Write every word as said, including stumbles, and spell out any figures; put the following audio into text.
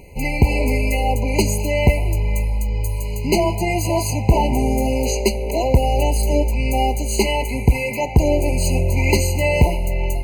Но ты засыпаешь, давай отступим от всех, и ты готовимся к весне.